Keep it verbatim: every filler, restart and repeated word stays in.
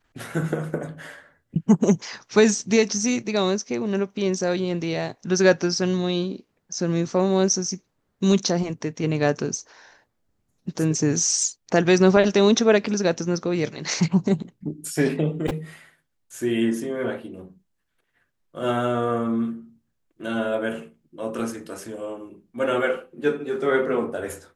Pues de hecho sí, digamos que uno lo piensa hoy en día, los gatos son muy, son muy famosos y mucha gente tiene gatos. Sí, Entonces, tal vez no falte mucho para que los gatos nos gobiernen. sí, sí, sí me imagino. Am, a ver, otra situación. Bueno, a ver, yo, yo te voy a preguntar esto.